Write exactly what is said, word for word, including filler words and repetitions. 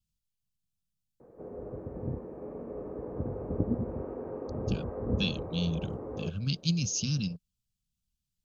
Ya te miro. Déjame iniciar